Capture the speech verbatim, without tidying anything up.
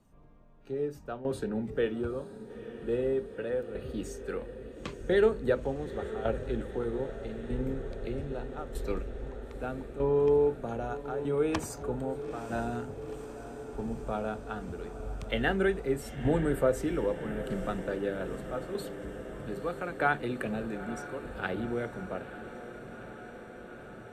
Que estamos en un periodo de preregistro, pero ya podemos bajar el juego en, en la App Store, tanto para iOS como para, como para Android. En Android es muy muy fácil, lo voy a poner aquí en pantalla los pasos. Les voy a dejar acá el canal de Discord, ahí voy a compartir